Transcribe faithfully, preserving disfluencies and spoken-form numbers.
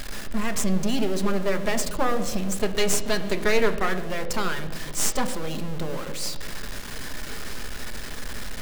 Perhaps indeed it was one of their best qualities that they spent the greater part of their time stuffily indoors.